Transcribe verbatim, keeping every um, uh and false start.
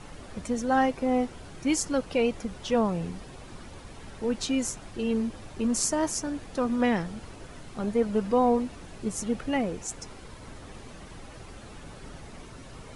It is like a dislocated joint, which is in incessant torment until the bone is replaced.